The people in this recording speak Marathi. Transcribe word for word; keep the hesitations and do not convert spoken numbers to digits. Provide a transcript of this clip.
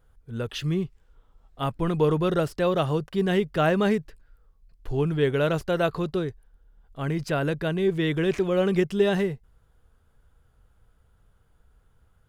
लक्ष्मी, आपण बरोबर रस्त्यावर आहोत की नाही काय माहित. फोन वेगळा रस्ता दाखवतोय आणि चालकाने वेगळेच वळण घेतले आहे.